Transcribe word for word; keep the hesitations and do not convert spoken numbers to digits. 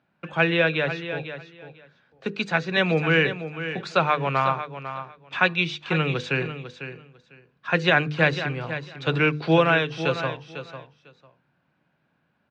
관리하게 하시고 특히 자신의 몸을 혹사하거나 파기시키는 것을 하지 않게 하시며 저들을 구원하여 주셔서